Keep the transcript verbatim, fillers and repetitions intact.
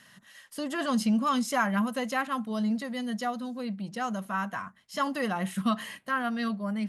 所以这种情况下，然后再加上柏林这边的交通会比较的发达，相对来说，当然没有国内